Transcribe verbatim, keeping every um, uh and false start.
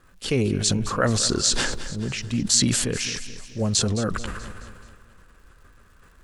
caves and crevices in which deep-sea fish once had lurked.